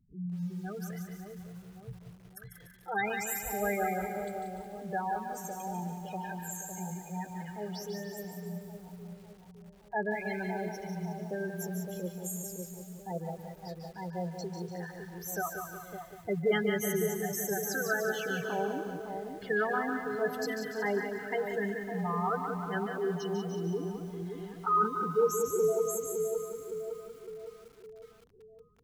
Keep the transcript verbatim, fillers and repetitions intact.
Gnosis. I spoil dogs and cats and horses and other animals and birds and kids. I love it. I love to do that. So, again, this is Accessorize Your Home. Caroline Clifton Mogg, M O G G. Um, this is